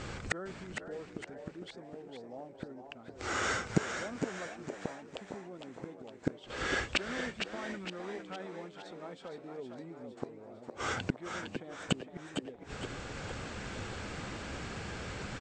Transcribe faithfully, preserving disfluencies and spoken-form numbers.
very few spores, but they produce them over a long period of time. One of them lucky to find, particularly when they're big like this. Generally, if you find them in the really tiny ones, it's a nice idea to leave them for a while to give them a chance to eat again.